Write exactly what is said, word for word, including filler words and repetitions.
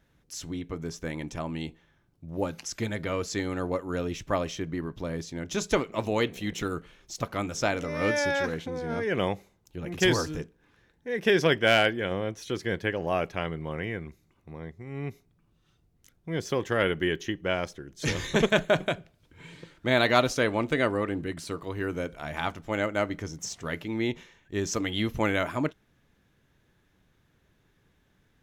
sweep of this thing and tell me what's going to go soon or what really should, probably should be replaced, you know, just to avoid future stuck on the side of the road yeah, situations, you know. Uh, you know. You're like, it's case, worth it. In a case like that, you know, it's just going to take a lot of time and money, and I'm like, hmm, I'm going to still try to be a cheap bastard, so... Man, I got to say, one thing I wrote in big circle here that I have to point out now because it's striking me is something you've pointed out. How much